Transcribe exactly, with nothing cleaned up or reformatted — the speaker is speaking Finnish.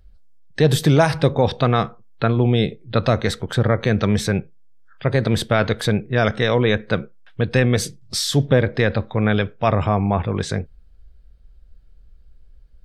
Tietysti lähtökohtana tämän Lumi-datakeskuksen rakentamisen, rakentamispäätöksen jälkeen oli, että me teemme supertietokoneelle parhaan mahdollisen